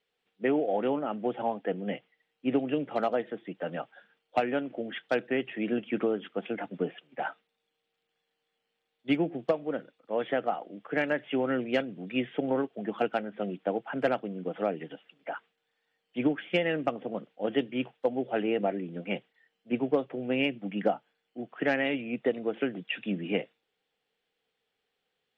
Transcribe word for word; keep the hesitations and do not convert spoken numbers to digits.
매우 어려운 안보 상황 때문에 이동 중 변화가 있을 수 있다며 관련 공식 발표에 주의를 기울여줄 것을 당부했습니다. 미국 국방부는 러시아가 우크라이나 지원을 위한 무기 수송로를 공격할 가능성이 있다고 판단하고 있는 것으로 알려졌습니다. 미국 씨엔엔 방송은 어제 미 국방부 관리의 말을 인용해 미국과 동맹의 무기가 우크라이나에 유입되는 것을 늦추기 위해